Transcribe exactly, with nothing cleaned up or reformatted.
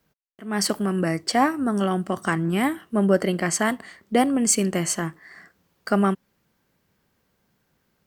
termasuk membaca, mengelompokkannya, membuat ringkasan, dan mensintesa. Kemampuan